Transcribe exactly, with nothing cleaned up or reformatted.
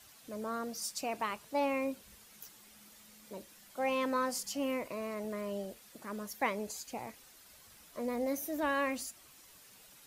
my mom's chair back there, my grandma's chair, and my grandma's friend's chair. And then this is our